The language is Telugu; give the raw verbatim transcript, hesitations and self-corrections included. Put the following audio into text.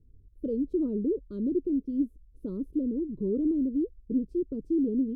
ఫ్రెంచ్ వాళ్ళు అమెరికన్ చీజ్ సాస్లను ఘోరమైనవి, రుచి పచి లేనివి